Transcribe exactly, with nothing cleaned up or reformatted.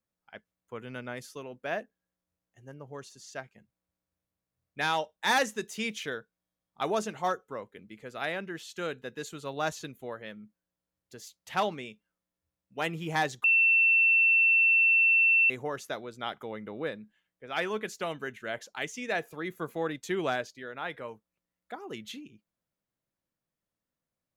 I put in a nice little bet, and then the horse is second. Now, as the teacher, I wasn't heartbroken because I understood that this was a lesson for him to tell me when he has a horse that was not going to win. Because I look at Stonebridge Rex, I see that three for forty-two last year, and I go, golly gee.